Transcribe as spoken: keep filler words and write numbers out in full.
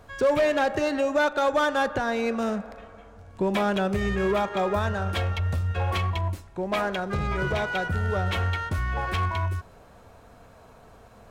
So when I tell you waka wana time, come on I mean you waka wana, come on I mean you waka tua.